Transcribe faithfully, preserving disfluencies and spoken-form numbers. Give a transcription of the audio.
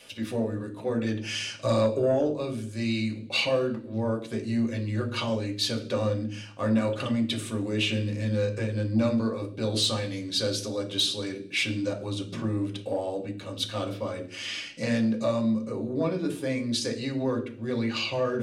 before we recorded uh, all of the hard work that you and your colleagues have done are now coming to fruition in a, in a number of bill signings as the legislation that was approved all becomes codified. And um, one of the things that you worked really hard